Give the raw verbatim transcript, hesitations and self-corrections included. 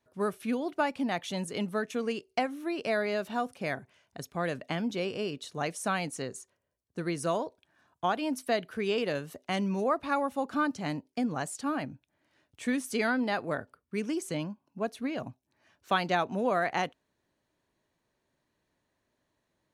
We're fueled by connections in virtually every area of healthcare as part of M J H Life Sciences. The result? Audience-fed creative and more powerful content in less time. Truth Serum Network, releasing what's real. Find out more at